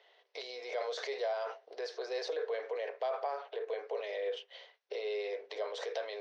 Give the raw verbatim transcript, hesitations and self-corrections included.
Y digamos que ya después de eso le pueden poner papa, le pueden poner, eh, digamos que también